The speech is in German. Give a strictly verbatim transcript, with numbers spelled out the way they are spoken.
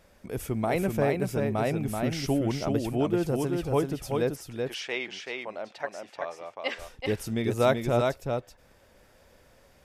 Für meine Verhältnisse, in meinem Gefühl schon, schon, aber ich wurde, aber ich tatsächlich wurde heute zuletzt, zuletzt geschämt von einem Taxifahrer, der zu mir gesagt, gesagt hat,